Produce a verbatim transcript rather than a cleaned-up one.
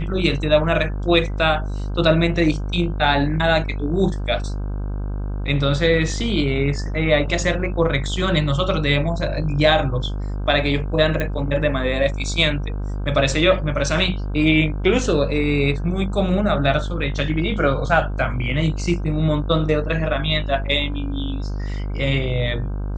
y él te da una respuesta totalmente distinta al nada que tú buscas. Entonces sí, es, eh, hay que hacerle correcciones, nosotros debemos guiarlos para que ellos puedan responder de manera eficiente, me parece yo, me parece a mí. E incluso eh, es muy común hablar sobre ChatGPT, pero o sea, también existen un montón de otras herramientas, Eminis, eh,